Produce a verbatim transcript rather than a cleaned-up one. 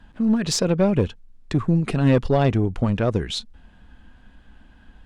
Who am I to set about it? To whom can I apply to appoint others?